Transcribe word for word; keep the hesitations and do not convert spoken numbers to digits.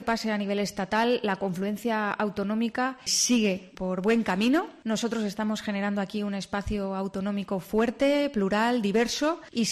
pase a nivel estatal, la confluencia autonómica sigue por buen camino. Nosotros estamos generando aquí un espacio autonómico fuerte, plural, diverso y